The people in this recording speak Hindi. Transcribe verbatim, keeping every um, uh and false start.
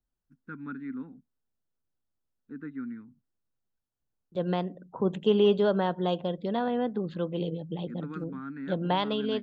जब मर्जी लो, लेते क्यों नहीं हो? जब मैं खुद के लिए जो मैं अप्लाई करती हूँ ना, वही मैं दूसरों के लिए भी अप्लाई ये तो करती बस हूँ। बहाने हैं जब मैं नहीं ले